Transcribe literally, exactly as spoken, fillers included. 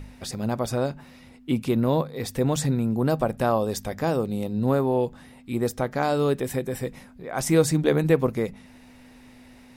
la semana pasada y que no estemos en ningún apartado destacado, ni en nuevo y destacado, etcétera, etcétera. Ha sido simplemente porque